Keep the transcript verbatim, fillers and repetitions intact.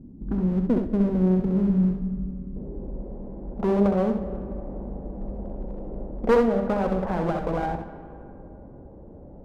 อ่านหนังสือเป็นรู้รู้ไหมเรื่องนี้กลายเป็นข่าวใหญ่ไปแล้ว